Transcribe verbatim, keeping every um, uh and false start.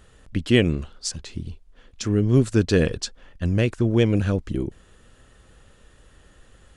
"Begin," said he, "to remove the dead, and make the women help you."